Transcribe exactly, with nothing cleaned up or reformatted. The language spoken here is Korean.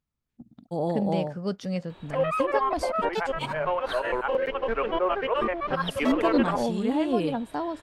근데 어어어. 그것 중에서도 나는 생강 맛이 그렇게 좋아. 아 생강 어 우리 맛이. 할머니랑 싸웠어.